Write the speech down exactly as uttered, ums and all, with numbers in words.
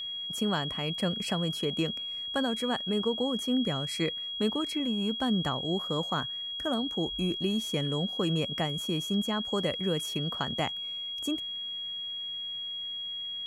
青瓦台称尚未确定。半岛之外，美国国务卿表示，美国致力于半岛无核化。特朗普与李显龙会面，感谢新加坡的热情款待。今